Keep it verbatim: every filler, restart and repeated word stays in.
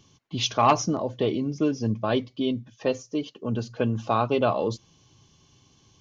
Die Straßen auf der Insel sind weitgehend befestigt und es können Fahrräder aus